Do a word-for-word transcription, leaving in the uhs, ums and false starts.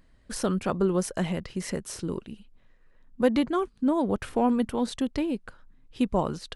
Some trouble was ahead, he said slowly, but did not know what form it was to take. He paused.